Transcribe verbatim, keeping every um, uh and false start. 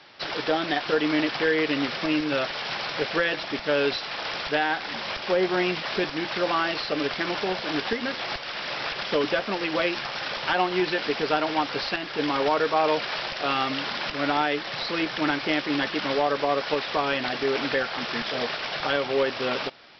done, that thirty minute period, and you clean the, the threads, because that flavoring could neutralize some of the chemicals in the treatment. So definitely wait. I don't use it because I don't want the scent in my water bottle. Um, when I sleep, when I'm camping, I keep my water bottle close by, and I do it in bear country, so I avoid the, the